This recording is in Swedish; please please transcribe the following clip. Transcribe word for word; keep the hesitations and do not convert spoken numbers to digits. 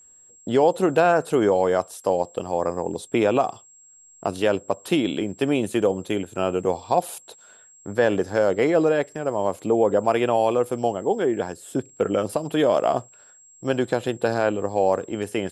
Jag tror, där tror jag ju att staten har en roll att spela. Att hjälpa till, inte minst i de tillfällen där du har haft väldigt höga elräkningar, där man har haft låga marginaler. För många gånger är det här superlönsamt att göra. Men du kanske inte heller har investerings